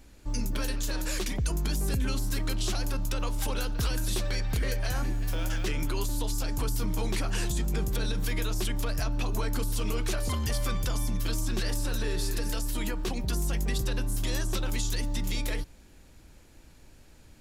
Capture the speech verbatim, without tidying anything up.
Ein Battle-Chat klingt ein bisschen lustig und scheitert dann auf hundertdreißig B P M. Ingo ist auf Sidequest im Bunker, schiebt ne Welle wegen das Streak, weil er paar Wacos zu null klatscht. Und ich find das ein bisschen lächerlich, denn dass du hier Punkte zeigt nicht deine Skills, sondern wie schlecht die Liga